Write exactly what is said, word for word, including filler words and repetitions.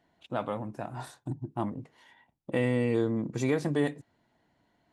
la pregunta a mí. Eh, pues si quieres, empie-